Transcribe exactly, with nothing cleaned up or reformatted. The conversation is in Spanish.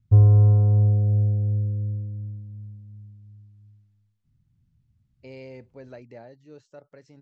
Eh, pues la idea es yo estar presente